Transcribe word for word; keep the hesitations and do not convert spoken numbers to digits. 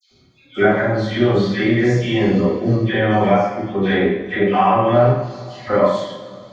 La canción sigue siendo un tema básico de The Allman Brothers.